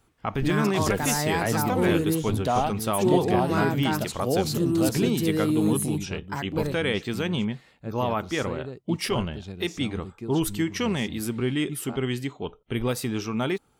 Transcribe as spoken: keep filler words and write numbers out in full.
Определенные профессии заставляют использовать да, потенциал мозга на двести процентов. Взгляните, как думают лучшие, и повторяйте за ними. Глава первая. Ученые. Эпиграф. Русские ученые изобрели супервездеход. Пригласили журналистов.